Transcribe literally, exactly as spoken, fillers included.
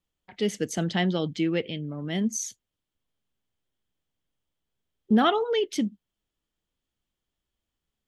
practice, but sometimes I'll do it in moments. Not only to